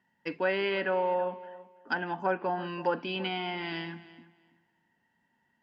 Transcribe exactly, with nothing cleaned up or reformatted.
de cuero, a lo mejor con botines